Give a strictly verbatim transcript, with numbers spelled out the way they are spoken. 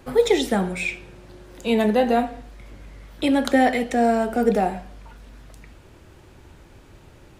Хочешь замуж? Иногда да. Иногда это когда?